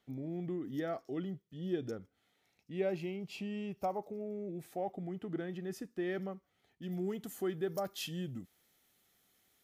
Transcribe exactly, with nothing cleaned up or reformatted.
Mundo e a Olimpíada. E a gente estava com o foco muito grande nesse tema e muito foi debatido.